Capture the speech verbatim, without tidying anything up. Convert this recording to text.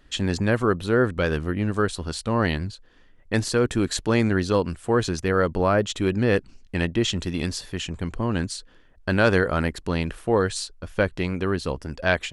is never observed by the universal historians, and so to explain the resultant forces they are obliged to admit, in addition to the insufficient components, another unexplained force affecting the resultant action.